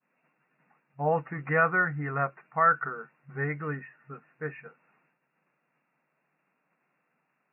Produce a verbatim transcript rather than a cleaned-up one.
Altogether, he left Parker vaguely suspicious.